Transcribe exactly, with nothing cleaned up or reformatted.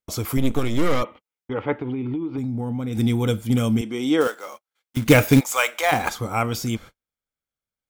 So if we didn't go to Europe, you're effectively losing more money than you would have, you know, maybe a year ago. You've got things like gas, where obviously